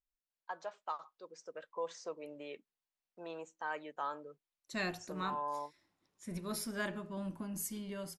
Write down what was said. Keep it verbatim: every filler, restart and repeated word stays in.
ha già fatto questo percorso, quindi mi, mi sta aiutando. Certo, ma Sono... se ti posso dare proprio un consiglio s-